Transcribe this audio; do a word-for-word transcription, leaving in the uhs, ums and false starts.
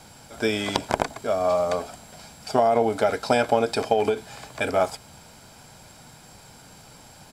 The uh, throttle, we've got a clamp on it to hold it at about